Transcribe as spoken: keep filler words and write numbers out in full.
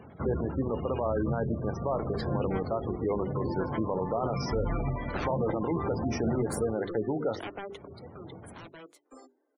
Definitivno prva i najbitnija stvar koju se moramo dotaknuti ono što se zbivalo danas. Šalda Zambruskas više nije trener Hajduka.